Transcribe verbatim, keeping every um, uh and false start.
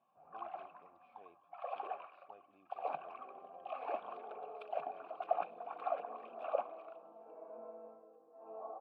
moving in shape, slightly wider.